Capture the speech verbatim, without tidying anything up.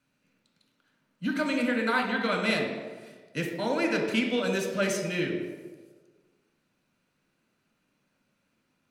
You're coming in here tonight and you're going, man, if only the people in this place knew